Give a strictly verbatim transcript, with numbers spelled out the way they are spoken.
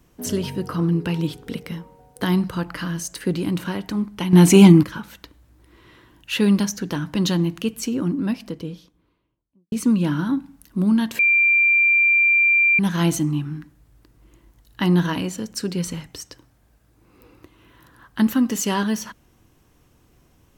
Herzlich willkommen bei Lichtblicke, dein Podcast für die Entfaltung deiner Seelenkraft. Schön, dass du da bist. Ich bin Jeanette Gizzi und möchte dich in diesem Jahr Monat für eine Reise nehmen. Eine Reise zu dir selbst. Anfang des Jahres